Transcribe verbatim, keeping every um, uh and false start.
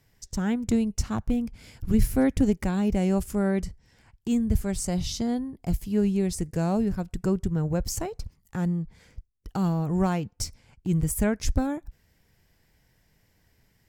time doing tapping, refer to the guide I offered in the first session a few years ago. You have to go to my website and uh, write in the search bar